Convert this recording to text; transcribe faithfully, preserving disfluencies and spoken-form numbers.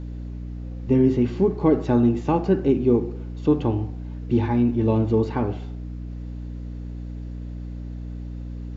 there is a food court selling Salted Egg Yolk Sotong behind Elonzo's house.